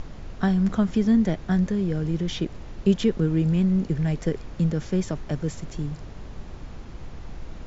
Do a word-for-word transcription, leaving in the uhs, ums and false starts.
I am confident that under your leadership, Egypt will remain united in the face of adversity.